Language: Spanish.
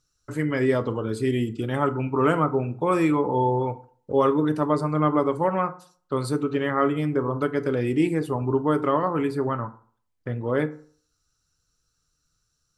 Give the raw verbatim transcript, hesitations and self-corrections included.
jefe inmediato, por decir, y tienes algún problema con un código o, o algo que está pasando en la plataforma, entonces tú tienes a alguien de pronto que te le diriges o a un grupo de trabajo y le dices, bueno, tengo esto